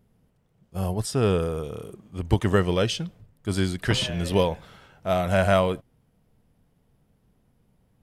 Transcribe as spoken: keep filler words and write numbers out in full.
uh, what's the the Book of Revelation? Because he's a Christian yeah, as well. Uh, how, how